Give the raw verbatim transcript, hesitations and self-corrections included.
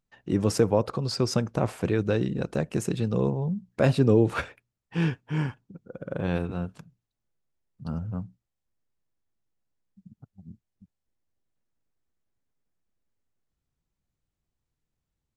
E você volta quando o seu sangue tá frio, daí até aquecer de novo, perde de novo. É, exato. Aham.